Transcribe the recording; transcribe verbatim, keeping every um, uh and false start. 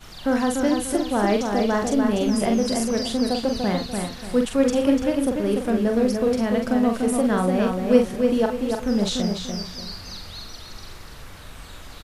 Her husband supplied the Latin names and the descriptions of the plants, which were taken principally from Miller's Botanicum Officinale, with the author's permission.